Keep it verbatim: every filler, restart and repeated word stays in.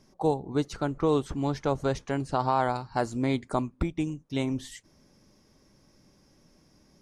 Morocco, which controls most of Western Sahara, has made competing claims.